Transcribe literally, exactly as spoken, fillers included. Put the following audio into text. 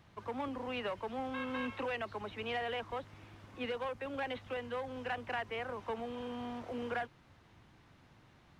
Como un ruido, como un trueno, como si viniera de lejos, y de golpe un gran estruendo, un gran cráter, como un, un gran...